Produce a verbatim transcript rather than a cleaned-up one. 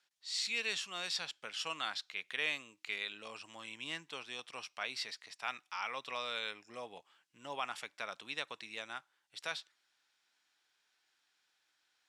Si eres una de esas personas que creen que los movimientos de otros países que están al otro lado del globo no van a afectar a tu vida cotidiana, estás